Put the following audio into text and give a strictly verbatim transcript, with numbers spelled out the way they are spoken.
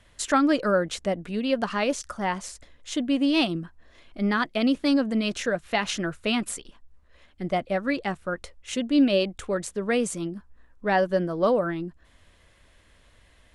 strongly urge that beauty of the highest class should be the aim, and not anything of the nature of fashion or fancy, and that every effort should be made towards the raising, rather than the lowering,